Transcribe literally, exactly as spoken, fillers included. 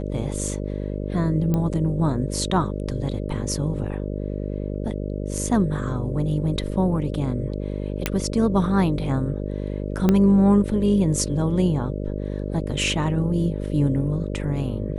this, and more than once stopped to let it pass over. But somehow, when he went forward again, it was still behind him, coming mournfully and slowly up, like a shadowy funeral train.